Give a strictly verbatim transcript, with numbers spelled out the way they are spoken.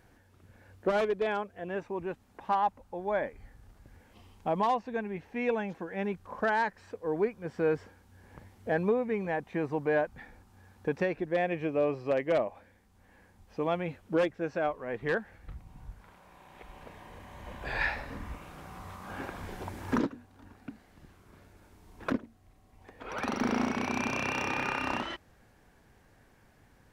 drive it down, and this will just pop away. I'm also going to be feeling for any cracks or weaknesses and moving that chisel bit to take advantage of those as I go. So let me break this out right here.